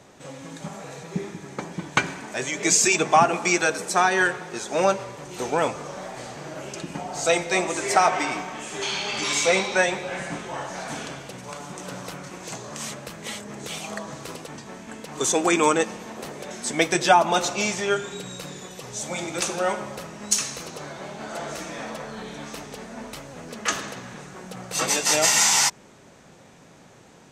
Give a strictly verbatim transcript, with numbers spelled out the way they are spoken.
As you can see, the bottom bead of the tire is on the rim. Same thing with the top bead. Do the same thing. Put some weight on it. To make the job much easier, swing this around. Bring this down.